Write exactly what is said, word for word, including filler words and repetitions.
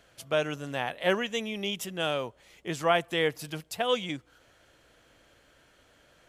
better than that. Everything you need to know is right there to tell you